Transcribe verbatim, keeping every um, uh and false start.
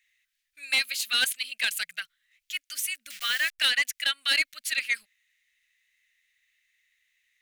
ਮੈਂ ਵਿਸ਼ਵਾਸ ਨਹੀਂ ਕਰ ਸਕਦਾ ਕਿ ਤੁਸੀਂ ਦੁਬਾਰਾ ਕਾਰਜਕ੍ਰਮ ਬਾਰੇ ਪੁੱਛ ਰਹੇ ਹੋ।